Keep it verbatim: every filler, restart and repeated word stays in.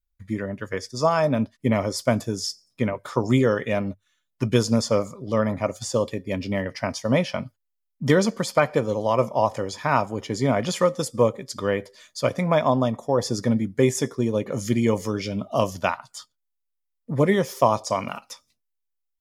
computer interface design and, you know, has spent his, you know, career in the business of learning how to facilitate the engineering of transformation. There's a perspective that a lot of authors have, which is, you know, I just wrote this book, it's great. So I think my online course is going to be basically like a video version of that. What are your thoughts on that?